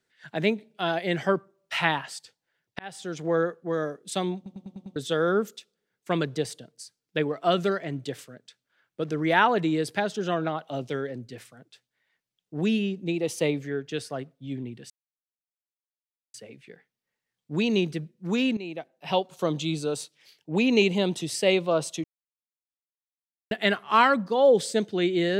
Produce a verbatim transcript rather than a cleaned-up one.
I think uh, in her past, pastors were, were some reserved from a distance. They were other and different. But the reality is pastors are not other and different. We need a Savior just like you need a Savior. We need to, we need help from Jesus. We need him to save us. To, and our goal simply is